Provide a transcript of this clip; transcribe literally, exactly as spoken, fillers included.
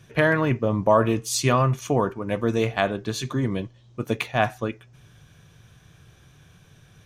They apparently bombarded Sion Fort whenever they had a disagreement with the Catholic.